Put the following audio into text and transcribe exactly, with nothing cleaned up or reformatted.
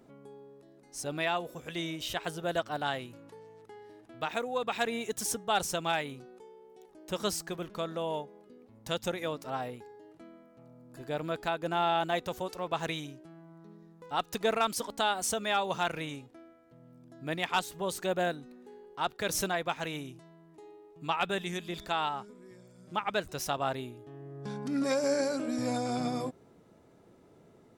سمياو خحلي شح زبلق ألاي بحر وبحري اتسبار سماي تخس قبل كله تترئيو تراي كغرمك اغنا ناي تفطرو بحري اب تغرام سقطا سمياو هري مني حسبوس قبل اب كرسناي بحري معبل يهللكا معبل تساباري